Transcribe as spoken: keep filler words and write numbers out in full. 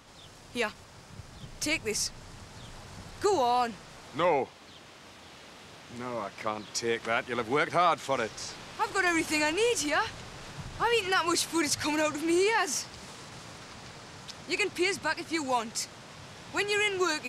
Here, take this. Go on. No. No, I can't take that. You'll have worked hard for it. I've got everything I need here. I've eaten that much food it's coming out of me ears. You can pay us back if you want. When you're in work